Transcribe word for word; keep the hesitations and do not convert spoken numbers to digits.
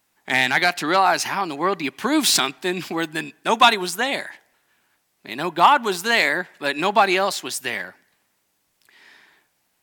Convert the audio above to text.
And I got to realize, how in the world do you prove something where the, nobody was there? You know, God was there, but nobody else was there.